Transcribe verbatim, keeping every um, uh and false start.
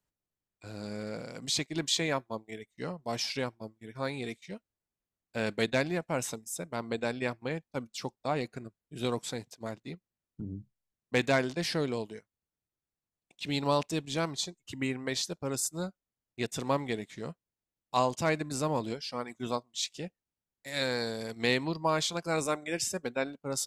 Eee, bir şekilde bir şey yapmam gerekiyor. Başvuru yapmam gerekiyor. Hangi gerekiyor? Eee, bedelli yaparsam ise ben bedelli yapmaya tabii çok daha yakınım. yüzde doksan ihtimal diyeyim. Hı hı. Bedelli de şöyle oluyor. iki bin yirmi altı yapacağım için iki bin yirmi beşte parasını yatırmam gerekiyor. altı ayda bir zam alıyor. Şu an iki yüz altmış iki. Eee, memur maaşına kadar zam gelirse bedelli parası